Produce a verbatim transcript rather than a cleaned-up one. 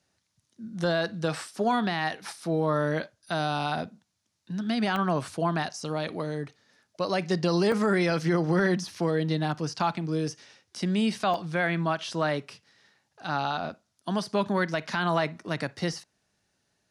the the format for uh, maybe I don't know if format's the right word, but like the delivery of your words for Indianapolis Talking Blues to me felt very much like uh, almost spoken word, like kind of like like a piss.